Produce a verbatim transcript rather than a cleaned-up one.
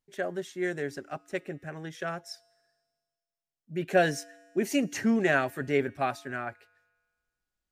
N H L this year, there's an uptick in penalty shots? Because we've seen two now for David Pastrnak